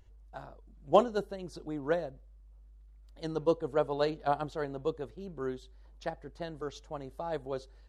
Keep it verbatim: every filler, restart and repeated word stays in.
Uh, one of the things that we read in the book of Revelation, uh, I'm sorry, in the book of Hebrews, chapter ten, verse twenty-five, was